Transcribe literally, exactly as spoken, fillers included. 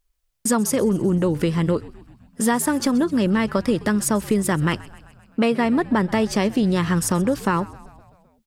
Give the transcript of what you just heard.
Dòng xe ùn ùn đổ về Hà Nội. Giá xăng trong nước ngày mai có thể tăng sau phiên giảm mạnh. Bé gái mất bàn tay trái vì nhà hàng xóm đốt pháo.